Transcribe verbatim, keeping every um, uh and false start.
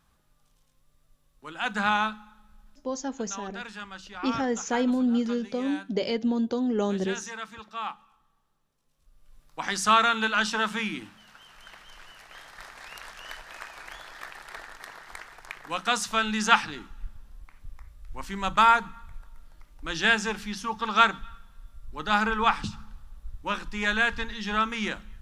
Su esposa fue Sarah, hija de Simon Middleton de Edmonton, Londres. وقصفا لزحلي وفيما بعد مجازر في سوق الغرب ودهر الوحش واغتيالات إجرامية